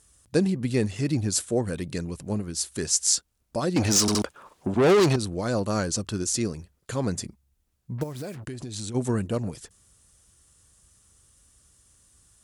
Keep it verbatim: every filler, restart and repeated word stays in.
Then he began hitting his forehead again with one of his fists, biting his lip, rolling his wild eyes up to the ceiling, commenting, "But that business is over and done with."